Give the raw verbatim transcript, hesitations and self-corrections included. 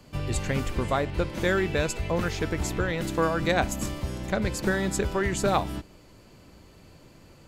is trained to provide the very best ownership experience for our guests. Come experience it for yourself.